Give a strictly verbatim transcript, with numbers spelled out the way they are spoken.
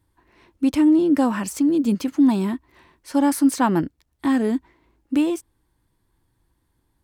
बिथांनि गाव हारसिंनि दिन्थिफुंनाया सरासनस्रामोन आरो बे